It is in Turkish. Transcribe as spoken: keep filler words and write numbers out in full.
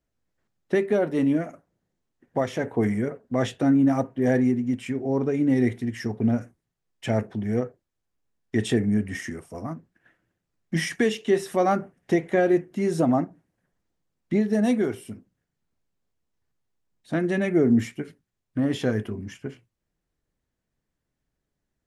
Tekrar deniyor. Başa koyuyor. Baştan yine atlıyor, her yeri geçiyor. Orada yine elektrik şokuna çarpılıyor. Geçemiyor, düşüyor falan. Üç beş kez falan tekrar ettiği zaman bir de ne görsün? Sence ne görmüştür? Neye şahit olmuştur?